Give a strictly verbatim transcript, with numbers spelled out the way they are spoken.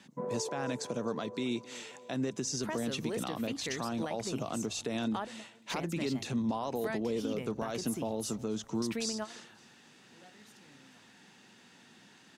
Hispanics, whatever it might be, and that this is a branch of economics trying like also these. to understand Auto- how to begin to model the way the, the rise and falls of those groups.